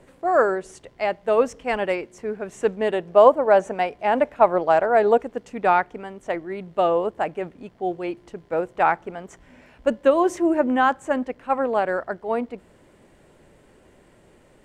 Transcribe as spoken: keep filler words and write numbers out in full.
first at those candidates who have submitted both a resume and a cover letter. I look at the two documents, I read both, I give equal weight to both documents. But those who have not sent a cover letter are going to